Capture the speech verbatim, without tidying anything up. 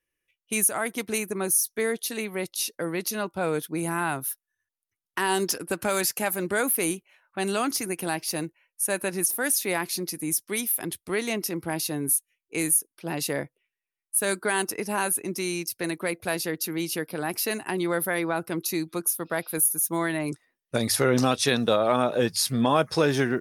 He's arguably the most spiritually rich original poet we have. And the poet Kevin Brophy, when launching the collection, said that his first reaction to these brief and brilliant impressions is pleasure. So, Grant, it has indeed been a great pleasure to read your collection, and you are very welcome to Books for Breakfast this morning. Thanks very much, Enda. Uh, it's my pleasure